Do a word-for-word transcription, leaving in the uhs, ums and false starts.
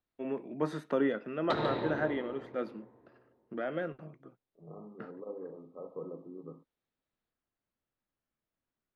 وم- وباصص طريقك، انما احنا عندنا هري ملوش لازمه، بامانه والله. آه، والله أنا مش عارف أقول لك إيه بس.